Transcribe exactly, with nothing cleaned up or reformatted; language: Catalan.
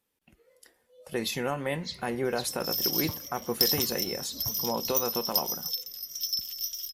Tradicionalment el llibre ha estat atribuït al profeta Isaïes com a autor de tota l'obra.